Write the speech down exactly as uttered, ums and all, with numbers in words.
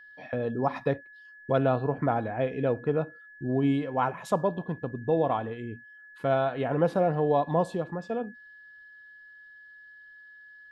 لوحدك ولا هتروح مع العائله وكده، و- وعلى حسب برضك انت بتدور على ايه. فيعني مثلا هو مصيف مثلا.